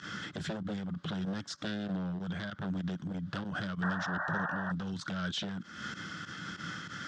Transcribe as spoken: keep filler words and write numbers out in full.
if he'll be able to play next game or what happened. We did we don't have an injury report on those guys yet.